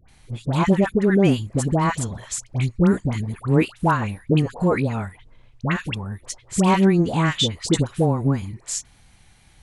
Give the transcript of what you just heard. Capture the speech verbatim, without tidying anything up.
Gather up the remains of the basilisk and burnt them in a great fire in the courtyard, afterwards scattering the ashes to the four winds.